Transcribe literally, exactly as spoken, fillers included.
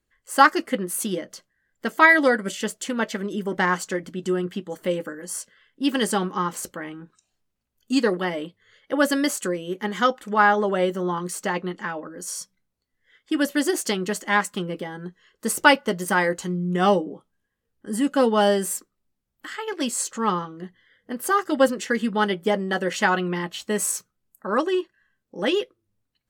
Sokka couldn't see it. The Fire Lord was just too much of an evil bastard to be doing people favors, even his own offspring. Either way, it was a mystery and helped while away the long stagnant hours. He was resisting just asking again, despite the desire to know. Zuko was highly strung, and Sokka wasn't sure he wanted yet another shouting match this early? Late?